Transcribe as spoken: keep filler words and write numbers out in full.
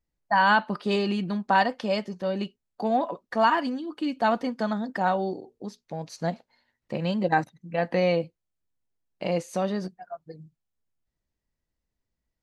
Tá, porque ele não para quieto, então ele com clarinho que ele tava tentando arrancar o- os pontos, né? Tem nem graça. Esse gato é, é só Jesus na causa dele.